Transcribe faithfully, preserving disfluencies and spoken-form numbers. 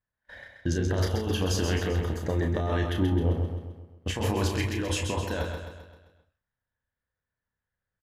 Je les aime pas trop, tu vois, c'est vrai que quand t'es dans les bars et tout, euh, franchement, faut respecter leurs supporters.